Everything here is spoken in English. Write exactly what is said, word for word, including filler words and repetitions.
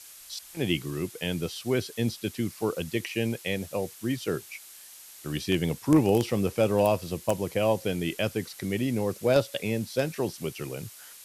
Sanity Group and the Swiss Institute for Addiction and Health Research. After receiving approvals from the Federal Office of Public Health and the Ethics Committee, Northwest and Central Switzerland,